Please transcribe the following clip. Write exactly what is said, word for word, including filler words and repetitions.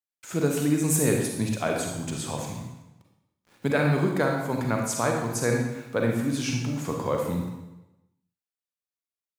Für das Lesen selbst nicht allzu Gutes hoffen. Mit einem Rückgang von knapp zwei Prozent bei den physischen Buchverkäufen